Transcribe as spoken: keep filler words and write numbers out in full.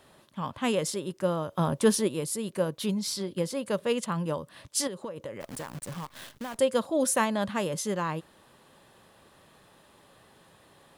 好、哦，他也是一个呃，就是也是一个军师，也是一个非常有智慧的人，这样子哈、哦。那这个户筛呢，他也是来